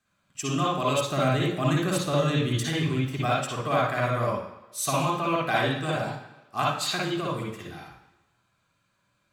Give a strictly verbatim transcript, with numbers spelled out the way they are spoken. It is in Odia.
ଚୂନ ପଲସ୍ତରାରେ ଅନେକ ସ୍ତରରେ ବିଛାଇ ହୋଇଥିବା ଛୋଟ ଆକାରର ସମତଳ ଟାଇଲ ଦ୍ୱାରା ଆଚ୍ଛାଦିତ ହୋଇଥିଲା।